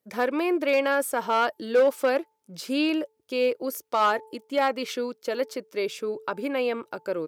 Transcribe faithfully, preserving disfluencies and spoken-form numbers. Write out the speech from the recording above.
धर्मेन्द्रेण सह लोफर, झील के उस पार इत्यादिषु चलच्चित्रेषु अभिनयम् अकरोत्।